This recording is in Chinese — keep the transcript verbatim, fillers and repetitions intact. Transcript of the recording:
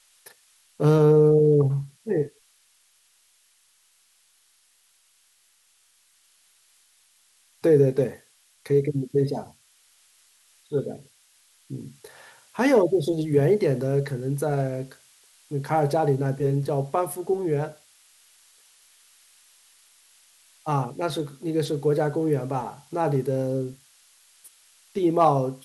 嗯，对，对对对，可以跟你分享。是的，嗯，还有就是远一点的，可能在嗯卡尔加里那边叫班夫公园啊，那是那个是国家公园吧？那里的地貌